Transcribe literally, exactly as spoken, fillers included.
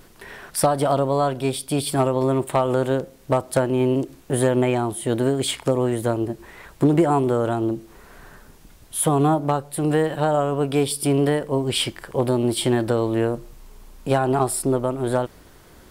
Sadece arabalar geçtiği için arabaların farları battaniyenin üzerine yansıyordu ve ışıklar o yüzdendi. Bunu bir anda öğrendim. Sonra baktım ve her araba geçtiğinde o ışık odanın içine dağılıyor. Yani aslında ben özel